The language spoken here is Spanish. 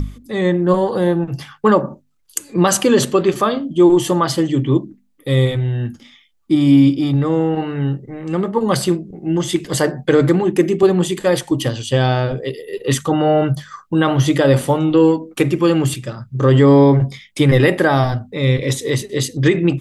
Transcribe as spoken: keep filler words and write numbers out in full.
Eh, no, em, bueno, más que el Spotify, yo uso más el YouTube. em, y, y no, no me pongo así música, o sea, pero ¿qué, mu- qué tipo de música escuchas? O sea, eh, es como una música de fondo. ¿Qué tipo de música? ¿Rollo tiene letra? Eh, es, es, es rítmica?